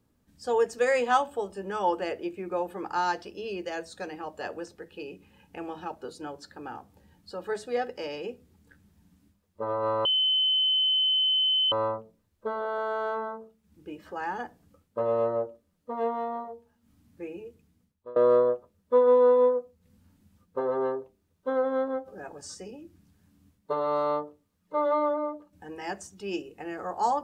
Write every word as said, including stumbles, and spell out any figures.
So it's very helpful to know that if you go from ah to e, that's going to help that whisper key and will help those notes come out. So first we have A. B flat. B. That was C. And that's D. And it are all